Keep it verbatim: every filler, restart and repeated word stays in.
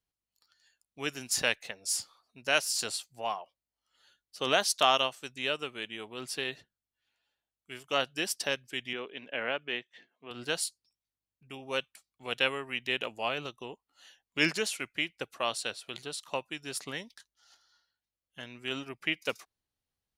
within seconds. That's just wow. So let's start off with the other video. We'll say we've got this TED video in Arabic. We'll just do what whatever we did a while ago. We'll just repeat the process. We'll just copy this link and we'll repeat the